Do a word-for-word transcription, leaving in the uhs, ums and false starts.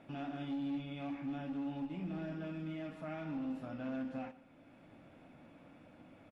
أن يحمدوا بما لم يفعلوا فلا تحمدوا